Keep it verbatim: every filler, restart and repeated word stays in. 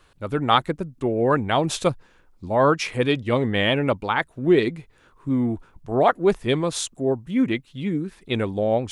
Another knock at the door announced a large-headed young man in a black wig, who brought with him a scorbutic youth in a long